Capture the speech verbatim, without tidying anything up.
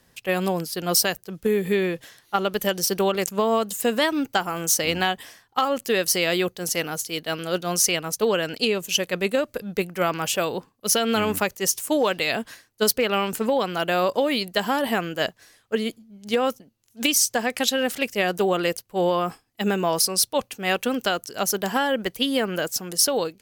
Det jag någonsin har sett. Buhu. Alla betedde sig dåligt. Vad förväntar han sig när allt U F C har gjort den senaste tiden och de senaste åren är att försöka bygga upp Big Drama Show. Och sen när mm. de faktiskt får det, då spelar de förvånade och oj, det här hände. Och jag, visst, det här kanske reflekterar dåligt på M M A som sport, men jag tror inte att alltså det här beteendet som vi såg